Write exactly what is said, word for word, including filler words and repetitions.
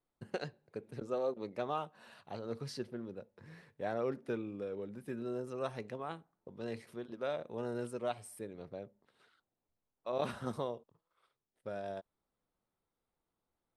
كنت مزوغ من الجامعة عشان اخش الفيلم ده. يعني انا قلت لوالدتي ان انا نازل رايح الجامعة، ربنا يغفر لي بقى، وانا نازل رايح السينما، فاهم؟ اه. ف